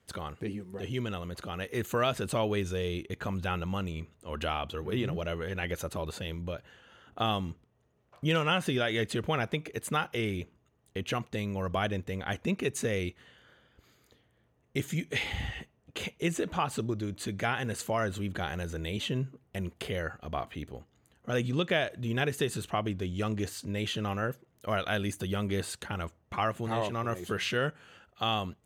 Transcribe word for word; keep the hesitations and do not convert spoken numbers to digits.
It's gone. The, hum- right. the human element's gone. It, it, for us, it's always a, it comes down to money or jobs or, mm-hmm. you know, whatever. And I guess that's all the same. But, um, you know, and honestly, like, like to your point, I think it's not a, a Trump thing or a Biden thing. I think it's a, if you, is it possible, dude, to gotten as far as we've gotten as a nation and care about people? Right? Like you look at the United States is probably the youngest nation on earth, or at least the youngest kind of powerful, powerful nation on earth nation. for sure. Um,